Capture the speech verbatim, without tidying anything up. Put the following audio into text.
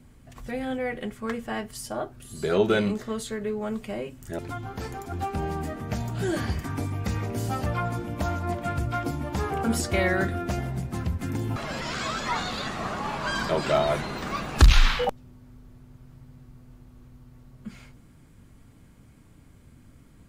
three hundred forty-five subs. Building. Getting closer to one K. Yep. I'm scared. Oh God.